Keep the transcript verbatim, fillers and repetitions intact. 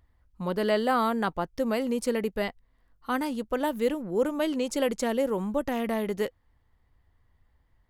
மொதல்லலாம் நான் பத்து மைல் நீச்சல் அடிப்பேன், ஆனா இப்பல்லாம் வெறும் ஒரு மைல் நீச்சல் அடிச்சாலே ரொம்ப டயர்ட் ஆயிடுது.